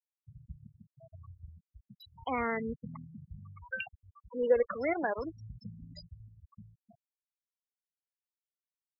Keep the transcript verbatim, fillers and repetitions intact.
And when you go to career mode,